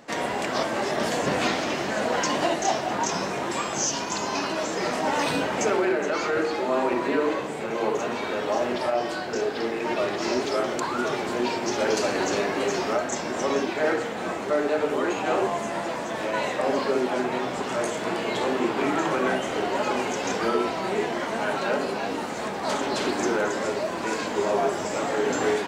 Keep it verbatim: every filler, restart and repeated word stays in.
这位的人儿喜欢为六，因为我们的 lollipops donated by you, garments, commissions started by your name, on the chair for our Devon Horse Show, and also donated to Christ the only leader winner for Devon Rose contest. This is our presentation below.